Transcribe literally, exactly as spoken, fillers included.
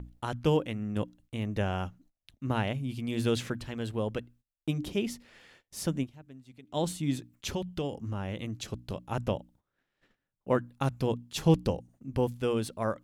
Ato and no, and uh, mae. You can use those for time as well. But in case something happens, you can also use chotto mae and chotto ato. Or ato chotto. Both those are